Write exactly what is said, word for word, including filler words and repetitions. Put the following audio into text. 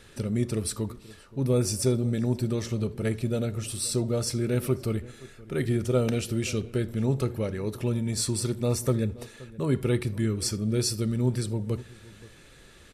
Mitrovskog. U dvadeset sedmoj minuti došlo do prekida nakon što su se ugasili reflektori. Prekid je trajao nešto više od pet minuta, kvar je otklonjen i susret nastavljen. Novi prekid bio u sedamdesetoj minuti zbog bak...